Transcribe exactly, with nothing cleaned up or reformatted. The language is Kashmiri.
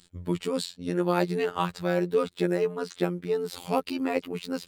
بہٕ چھس ینہٕ واجنہ اتھوارِ دۄہ چنئی منٛز چیمپئنز ہاکی میچ وٕچھنس